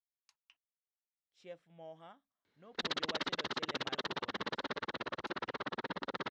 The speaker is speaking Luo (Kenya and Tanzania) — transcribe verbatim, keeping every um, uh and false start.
Chef Moha nopuonjo wa tedo ochele mar coconut.